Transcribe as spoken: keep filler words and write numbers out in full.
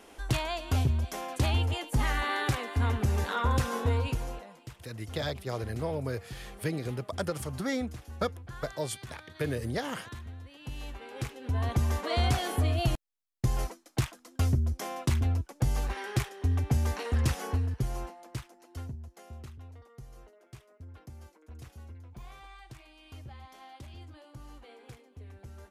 Ja, die kerk die had een enorme vinger in de... En dat verdween hup, als, ja, binnen een jaar.